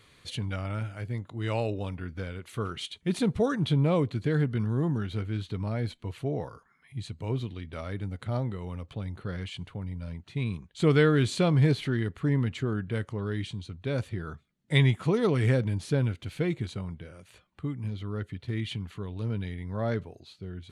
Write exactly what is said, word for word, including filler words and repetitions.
question, Donna. I think we all wondered that at first. It's important to note that there had been rumors of his demise before. He supposedly died in the Congo in a plane crash in twenty nineteen. So there is some history of premature declarations of death here. And he clearly had an incentive to fake his own death. Putin has a reputation for eliminating rivals. There's